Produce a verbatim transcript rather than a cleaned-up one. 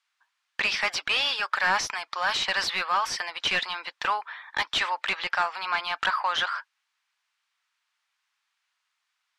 При ходьбе ее красный плащ развивался на вечернем ветру, отчего привлекал внимание прохожих.